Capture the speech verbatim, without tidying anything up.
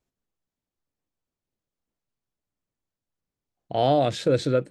哦，是的，是的，